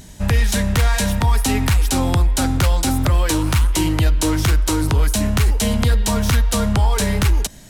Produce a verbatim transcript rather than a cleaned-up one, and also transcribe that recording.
Ты сжигаешь мостик, что он так долго строил, и нет больше той злости, и нет больше той боли.